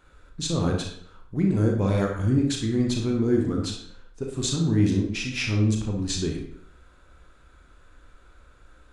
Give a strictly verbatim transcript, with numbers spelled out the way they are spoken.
Besides, we know by our own experience of her movements that for some reason she shuns publicity.